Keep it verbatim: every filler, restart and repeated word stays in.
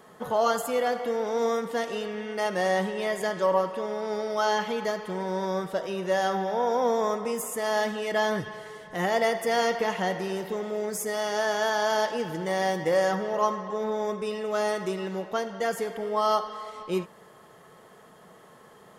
خاسرة فإنما هي زجرة واحدة فإذا هم بالساهرة هل أتاك حديث موسى إذ ناداه ربه بالوادي المقدس طوى إذ